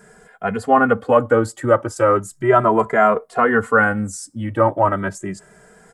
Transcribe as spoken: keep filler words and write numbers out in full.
I just wanted to plug those two episodes. Be on the lookout. Tell your friends. You don't want to miss these.